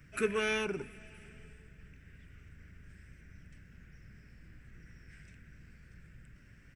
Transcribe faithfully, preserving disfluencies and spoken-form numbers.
أكبر.